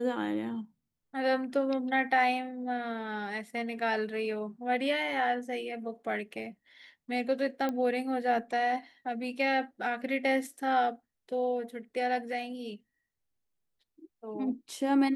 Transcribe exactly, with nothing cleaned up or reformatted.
मजा आ रहा है। मतलब तुम अपना टाइम ऐसे निकाल रही हो, बढ़िया है यार, सही है बुक पढ़ के। मेरे को तो इतना बोरिंग हो जाता है। अभी क्या, आखिरी टेस्ट था, अब तो छुट्टियां लग जाएंगी तो। अच्छा, मैंने